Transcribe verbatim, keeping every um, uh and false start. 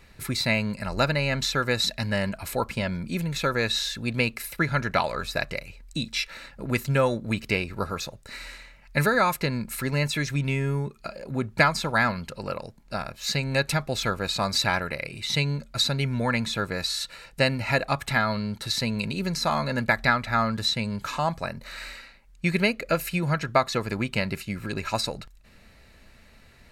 If we sang an eleven a.m. service and then a four p.m. evening service, we'd make three hundred dollars that day each, with no weekday rehearsal. And very often, freelancers we knew uh, would bounce around a little, uh, sing a temple service on Saturday, sing a Sunday morning service, then head uptown to sing an evensong, and then back downtown to sing Compline. You could make a few hundred bucks over the weekend if you really hustled.